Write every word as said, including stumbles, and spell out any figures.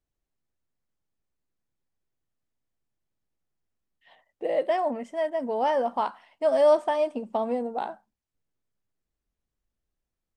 对，但是我们现在在国外的话，用 A O 三也挺方便的吧？